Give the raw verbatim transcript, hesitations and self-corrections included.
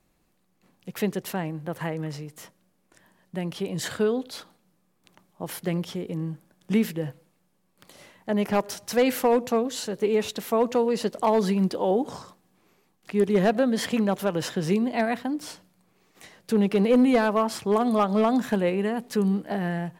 Ik vind het fijn dat hij me ziet. Denk je in schuld of denk je in liefde? En ik had twee foto's. De eerste foto is het alziend oog. Jullie hebben misschien dat wel eens gezien ergens. Toen ik in India was, lang, lang, lang geleden, toen uh,